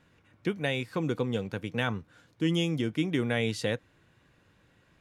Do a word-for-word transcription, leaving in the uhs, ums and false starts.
trước nay không được công nhận tại Việt Nam. Tuy nhiên, dự kiến điều này sẽ